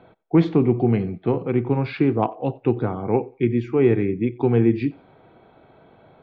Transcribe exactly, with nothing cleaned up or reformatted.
Questo documento riconosceva Ottocaro ed i suoi eredi come legittimi